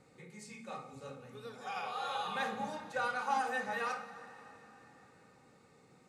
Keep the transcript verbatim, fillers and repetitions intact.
कि किसी का गुजर नहीं। महबूब जा रहा है हयात